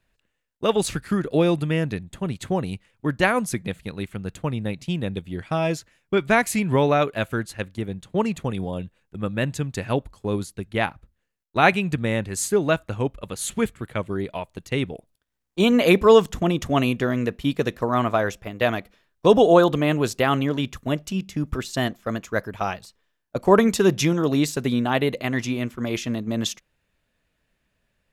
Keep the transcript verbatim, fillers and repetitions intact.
Levels for crude oil demand in twenty twenty were down significantly from the twenty nineteen end-of-year highs, but vaccine rollout efforts have given twenty twenty-one the momentum to help close the gap. Lagging demand has still left the hope of a swift recovery off the table. In April of twenty twenty, during the peak of the coronavirus pandemic, global oil demand was down nearly twenty-two percent from its record highs. According to the June release of the United Energy Information Administration,